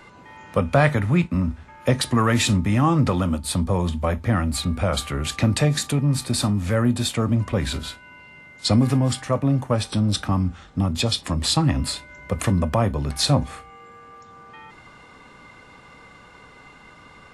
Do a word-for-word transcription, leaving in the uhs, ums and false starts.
But back at Wheaton, exploration beyond the limits imposed by parents and pastors can take students to some very disturbing places. Some of the most troubling questions come not just from science, but from the Bible itself.